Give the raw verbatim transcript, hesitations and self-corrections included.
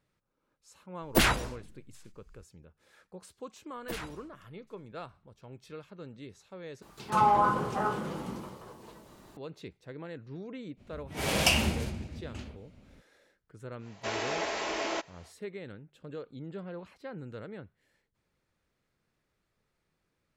상황으로 내몰 수도 있을 것 같습니다. 꼭 스포츠만의 룰은 아닐 겁니다. 뭐 정치를 하든지 사회에서 원칙, 자기만의 룰이 있다고 하는 듣지 않고 그 사람들의 세계에는 전혀 인정하려고 하지 않는다면